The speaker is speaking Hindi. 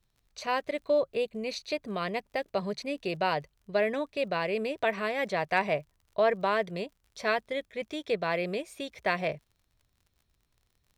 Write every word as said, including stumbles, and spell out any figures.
छात्र को एक निश्चित मानक तक पहुंचने के बाद वर्णों के बारे में पढ़ाया जाता है और बाद में छात्र कृति के बारे में सीखता है।